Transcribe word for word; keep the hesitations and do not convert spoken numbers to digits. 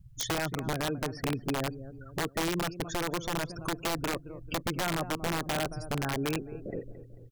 σε άνθρωπο μεγαλύτερης ηλικίας, ότι είμαστε, ξέρω εγώ, σε ένα αστικό κέντρο και πηγαίνουμε από την μια παράτηση στην άλλη.